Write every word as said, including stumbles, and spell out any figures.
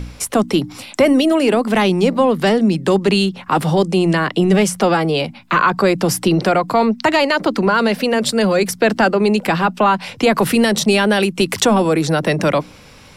Istoty. Ten minulý rok vraj nebol veľmi dobrý a vhodný na investovanie. A ako je to s týmto rokom? Tak aj na to tu máme finančného experta Dominika Hapla. Ty ako finančný analytik, čo hovoríš na tento rok?